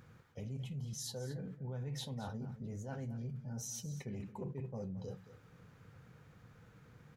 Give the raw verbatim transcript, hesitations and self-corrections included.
Elle étudie seule ou avec son mari les araignées ainsi que les copépodes.